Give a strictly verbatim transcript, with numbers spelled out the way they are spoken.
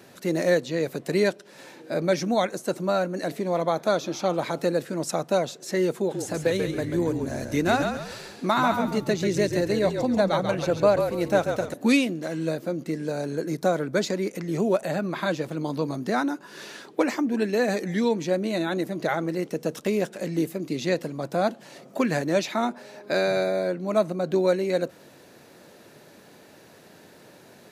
اقتناءات جايه في الطريق. مجموع الاستثمار من ألفين وأربعة عشر ان شاء الله حتى ألفين وتسعة عشر سيفوق سبعين مليون دينار. مع فهمتي التجهيزات هذه قمنا بعمل جبار في نطاق تكوين فهمتي الاطار البشري اللي هو اهم حاجه في المنظومه نتاعنا. والحمد لله اليوم جميع يعني فهمتي عمليات التدقيق اللي فهمتي جات المطار كلها ناجحه. المنظمه الدوليه